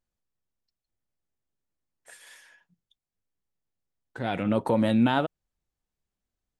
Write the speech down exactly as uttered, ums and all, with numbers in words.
Claro, no comen nada.